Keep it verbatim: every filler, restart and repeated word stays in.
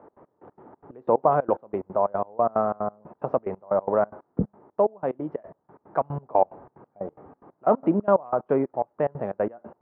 你數翻去六十年代又好啊，七十年代又好啦，都係呢隻金鋼係。咁點解話最 authentic係第一？